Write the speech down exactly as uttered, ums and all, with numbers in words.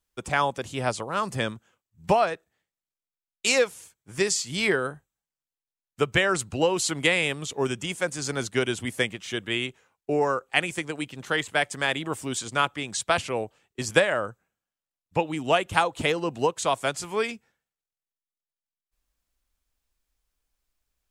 the talent that he has around him. But if this year the Bears blow some games, or the defense isn't as good as we think it should be, or anything that we can trace back to Matt Eberflus as not being special is there, but we like how Caleb looks offensively,